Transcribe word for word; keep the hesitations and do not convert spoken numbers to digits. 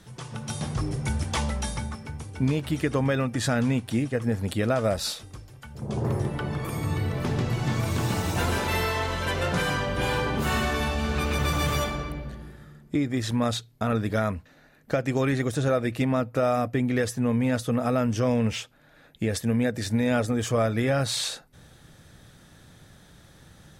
Νίκη και το μέλλον της ανήκει για την Εθνική Ελλάδας. Οι ειδήσεις μας αναλυτικά. Κατηγορίζει είκοσι τέσσερα δικήματα απήγγειλε η αστυνομία στον Άλαν Τζόουνς. Η αστυνομία της Νέας Νότιας Ουαλίας